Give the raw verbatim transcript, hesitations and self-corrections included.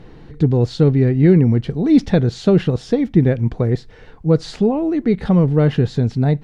predictable Soviet Union, which at least had a social safety net in place, what's slowly become of Russia since nineteen